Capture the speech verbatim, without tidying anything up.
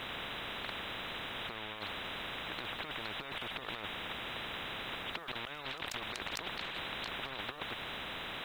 So uh, get this stuck and it's actually starting to starting to mound up a little bit. Oh, it's going to drop the